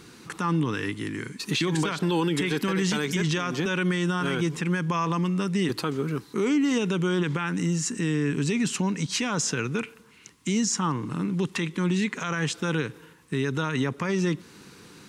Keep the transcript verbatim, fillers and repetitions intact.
dolayı geliyor. İşte yoksa teknolojik icatları meydana evet. getirme bağlamında değil. E, tabii hocam. Öyle ya da böyle ben e, özellikle son iki asırdır insanlığın bu teknolojik araçları ya da yapay zeka